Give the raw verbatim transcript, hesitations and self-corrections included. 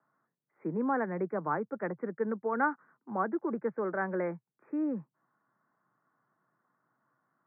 சினிமால நடிக்க வாய்ப்பு கிடைச்சிருக்குன்னு போனா மது குடிக்க சொல்றாங்களே. சீ.